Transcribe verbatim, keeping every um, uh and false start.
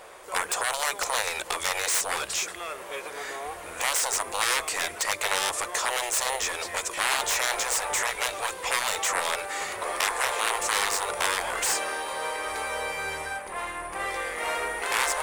are totally clean of any sludge. This is a blockhead taken off a Cummins engine with oil changes and treatment with Polytron every one thousand hours.